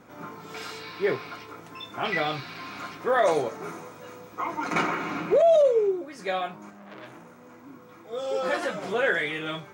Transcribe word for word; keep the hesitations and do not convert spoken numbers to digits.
You. I'm gone. Throw! Woo! He's gone. I just obliterated him.